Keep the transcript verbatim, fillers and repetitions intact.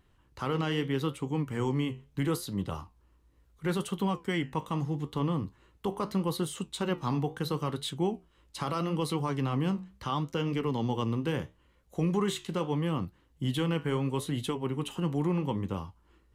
다른 아이에 비해서 조금 배움이 느렸습니다. 그래서 초등학교에 입학한 후부터는 똑같은 것을 수차례 반복해서 가르치고 잘하는 것을 확인하면 다음 단계로 넘어갔는데 공부를 시키다 보면 이전에 배운 것을 잊어버리고 전혀 모르는 겁니다.